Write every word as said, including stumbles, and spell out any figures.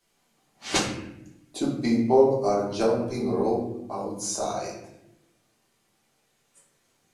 Two people are jumping rope outside.